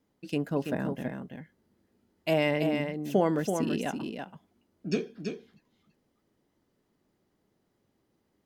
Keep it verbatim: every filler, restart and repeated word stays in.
co-founder, co-founder and, and former, former C E O. C E O. Do, do,